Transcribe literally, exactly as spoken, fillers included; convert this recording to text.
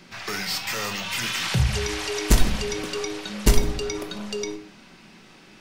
Bass can kick it.